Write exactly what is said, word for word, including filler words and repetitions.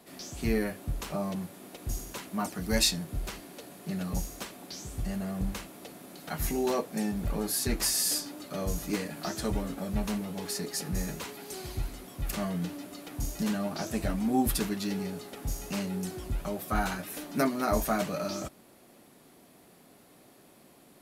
hear um, my progression, you know. And um, I flew up in oh six of, yeah, October or November of oh six, and then, um, you know, I think I moved to Virginia in oh five, no, not oh five, but uh,